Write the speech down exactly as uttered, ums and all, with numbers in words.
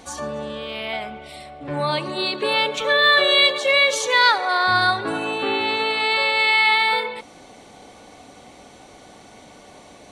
我已变成一只少年。